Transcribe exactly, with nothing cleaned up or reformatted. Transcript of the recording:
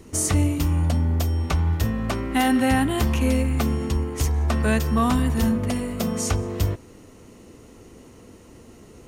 See, and then a kiss, but more than this.